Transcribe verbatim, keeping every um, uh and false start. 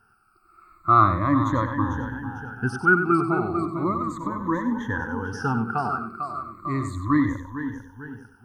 Hi, I'm Chuck Moon. The Squim Blue Hole, or the Squim Rain Shadow as some call it, is real.